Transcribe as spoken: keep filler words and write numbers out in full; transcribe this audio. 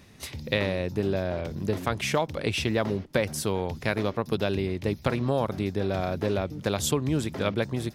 eh, del, del funk shop e scegliamo un pezzo che arriva proprio dalle, dai primordi della, della, della soul music, della black music